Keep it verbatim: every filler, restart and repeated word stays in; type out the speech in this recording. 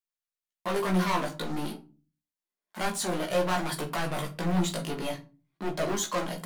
Oliko ne haudattu niin? Ratsuille ei varmasti kaiverrettu muistokiviä, mutta uskon, että